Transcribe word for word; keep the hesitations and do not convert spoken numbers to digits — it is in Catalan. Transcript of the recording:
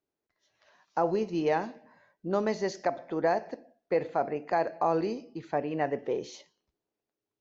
Avui dia només és capturat per fabricar oli i farina de peix.